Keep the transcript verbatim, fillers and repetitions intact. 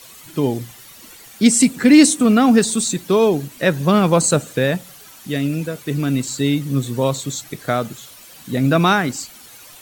E se Cristo não ressuscitou, é vã a vossa fé, e ainda permanecei nos vossos pecados. E ainda mais,